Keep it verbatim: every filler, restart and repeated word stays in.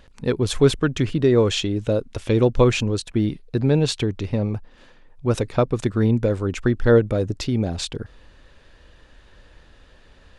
It was whispered to Hideyoshi that the fatal potion was to be administered to him with a cup of the green beverage prepared by the tea master.